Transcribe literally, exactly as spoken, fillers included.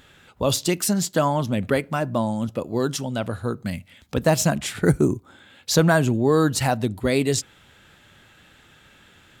Well, sticks and stones may break my bones, but words will never hurt me. But that's not true. Sometimes words have the greatest